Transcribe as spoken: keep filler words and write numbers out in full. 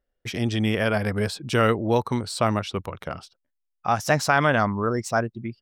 engineer at A W S. Joe, welcome so much to the podcast. Uh, thanks, Simon. I'm really excited to be here.